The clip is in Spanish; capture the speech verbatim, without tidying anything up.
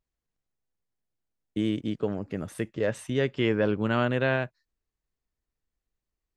Y, y como que no sé qué hacía, que de alguna manera